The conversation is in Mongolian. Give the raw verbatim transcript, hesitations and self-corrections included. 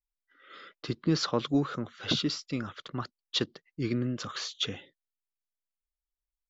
Тэднээс холгүйхэн фашистын автоматчид игнэн зогсжээ.